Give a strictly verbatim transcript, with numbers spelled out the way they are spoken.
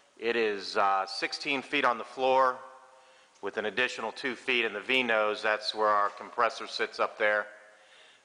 It is uh, sixteen feet on the floor with an additional two feet in the V-nose. That's where our compressor sits up there.